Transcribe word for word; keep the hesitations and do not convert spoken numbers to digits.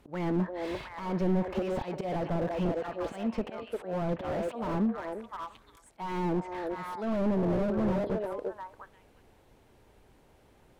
whim, and in this case I did. I bought a plane ticket for Dar es Salaam, and I flew in in the middle of the night.